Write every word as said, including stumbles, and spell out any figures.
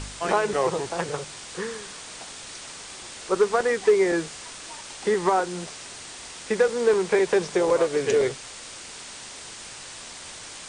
I know, I know. But the funny thing is, he runs, he doesn't even pay attention to whatever he's doing.